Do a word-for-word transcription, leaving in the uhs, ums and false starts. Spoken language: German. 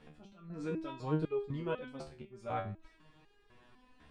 einverstanden sind, dann sollte doch niemand etwas dagegen sagen.